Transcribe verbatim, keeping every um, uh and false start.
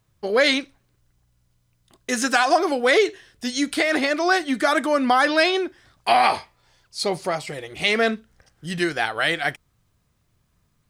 Wait. Is it that long of a wait that you can't handle it? You got to go in my lane? Ah, oh, so frustrating. Heyman, you do that, right? I